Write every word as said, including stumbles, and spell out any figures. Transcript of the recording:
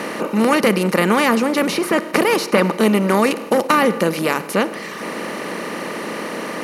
Multe dintre noi ajungem și să creștem în noi o altă viață,